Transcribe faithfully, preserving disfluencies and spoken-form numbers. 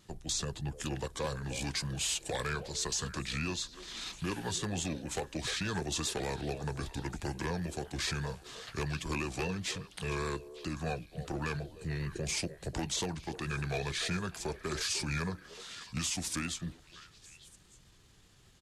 por cento no quilo da carne nos últimos quarenta, sessenta dias. Primeiro nós temos o, o fator China, vocês falaram logo na abertura do programa, o fator China é muito relevante, é, teve uma, um problema com, com, com a produção de proteína animal na China, que foi a peste suína. Isso fez com